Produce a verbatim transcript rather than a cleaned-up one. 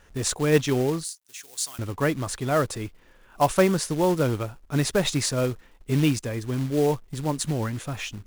Their square jaws, the sure sign of a great muscularity, are famous the world over, and especially so in these days when war is once more in fashion.